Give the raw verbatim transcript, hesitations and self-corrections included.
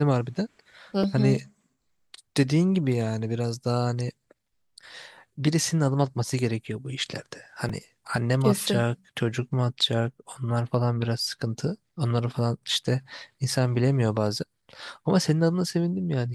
Değil mi harbiden? Hı hı. Hani dediğin gibi yani biraz daha hani birisinin adım atması gerekiyor bu işlerde. Hani anne mi Kesin. atacak, çocuk mu atacak, onlar falan biraz sıkıntı. Onları falan işte insan bilemiyor bazen. Ama senin adına sevindim yani.